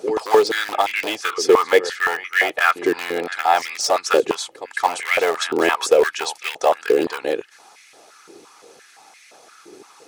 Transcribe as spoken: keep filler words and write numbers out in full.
pours in underneath it, so it makes for a great afternoon time, and the sunset just comes right over some ramps that were just built up there and donated.